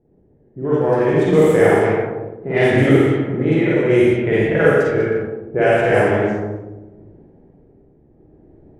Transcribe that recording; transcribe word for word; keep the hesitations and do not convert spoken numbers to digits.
You were born into a family, and you immediately inherited that family's